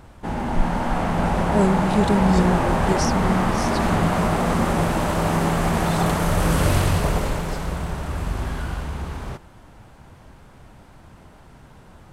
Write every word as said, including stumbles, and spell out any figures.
Oh, you don't know what this means to me.